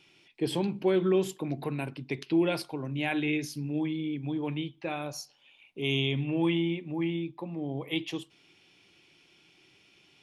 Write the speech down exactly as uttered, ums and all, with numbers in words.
que son pueblos como con arquitecturas coloniales muy, muy bonitas, eh, muy, muy como hechos